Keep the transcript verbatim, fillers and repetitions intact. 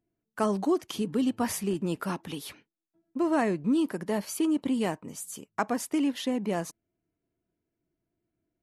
Колготки были последней каплей. Бывают дни, когда все неприятности, опостылевшие обязанности,